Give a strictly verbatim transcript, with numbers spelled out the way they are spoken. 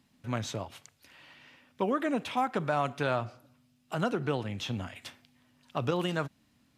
myself. But we're going to talk about uh, another building tonight, a building of